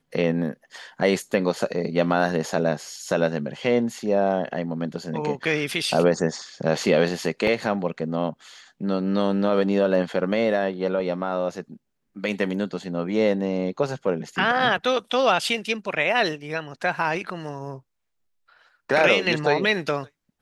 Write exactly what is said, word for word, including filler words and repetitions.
En, ahí tengo sa- eh, llamadas de salas, salas de emergencia, hay momentos en el Oh, que qué a difícil. veces, así, a veces se quejan porque no, no, no, no ha venido la enfermera, ya lo ha llamado hace veinte minutos y no viene, cosas por el estilo, ¿no? Ah, todo, todo así en tiempo real, digamos, estás ahí como re Claro, en yo el estoy, momento.